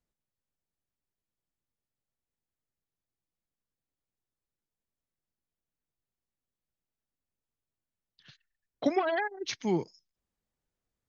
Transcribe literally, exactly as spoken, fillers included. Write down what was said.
Como é, tipo,